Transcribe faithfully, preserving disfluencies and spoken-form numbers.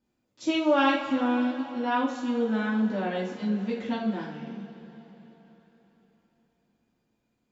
Ching Wai Kyung, Lau Siu Lang dies in Vikram nine.